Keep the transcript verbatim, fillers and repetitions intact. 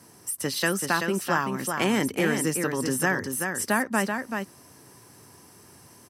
To show-stopping flowers and irresistible desserts. Start by... Start by